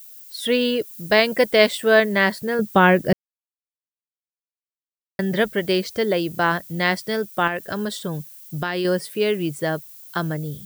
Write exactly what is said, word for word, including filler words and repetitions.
ꯁ꯭ꯔꯤ Venkateswara national park ꯑꯁꯤ ꯑꯟꯙ꯭ꯔ ꯄ꯭ꯔꯗꯦꯁꯇ ꯂꯩꯕ ꯅꯦꯁꯅꯦꯜ ꯄꯥꯔꯛ ꯑꯃꯁꯨꯡ ꯕꯥꯏꯑꯣꯁꯐꯤꯌꯔ ꯔꯤꯖꯔꯚ ꯑꯃꯅꯤ꯫